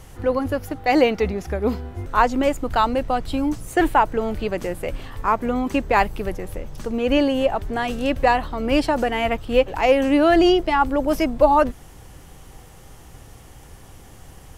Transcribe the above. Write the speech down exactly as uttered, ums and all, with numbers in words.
लोगों से सबसे पहले इंट्रोड्यूस करूं। आज मैं इस मुकाम में पहुंची हूं सिर्फ आप लोगों की वजह से, आप लोगों के प्यार की वजह से। तो मेरे लिए अपना ये प्यार हमेशा बनाए रखिए। आई रियली मैं आप लोगों से बहुत